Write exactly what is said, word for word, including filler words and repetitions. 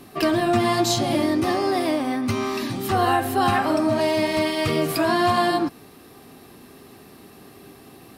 Gonna ranch in a land far, far away from